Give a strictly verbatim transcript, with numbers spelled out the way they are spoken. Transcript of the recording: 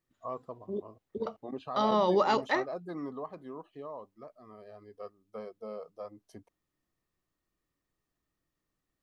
اه طبعا و... اه. و... ومش على اه قد ومش واوقات. على قد ان الواحد يروح يقعد، لا انا يعني ده ده ده ده انت